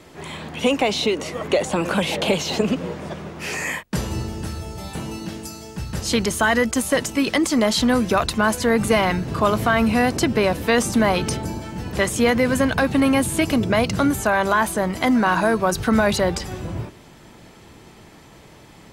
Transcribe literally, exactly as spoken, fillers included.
I think I should get some qualification. She decided to sit the International Yachtmaster exam, qualifying her to be a first mate. This year there was an opening as second mate on the Søren Larsen, and Maho was promoted.